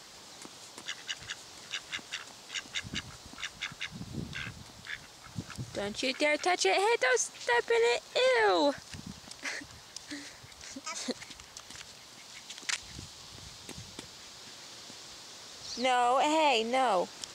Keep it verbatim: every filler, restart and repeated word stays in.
Don't you dare touch it. Hey, don't step in it. Ew. No, hey, no.